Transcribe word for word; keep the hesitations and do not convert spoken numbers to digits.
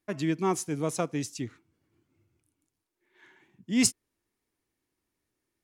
девятнадцатый-двадцатый стих. Истина